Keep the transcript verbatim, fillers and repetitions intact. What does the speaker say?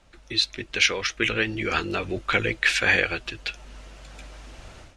ist mit der Schauspielerin Johanna Wokalek verheiratet.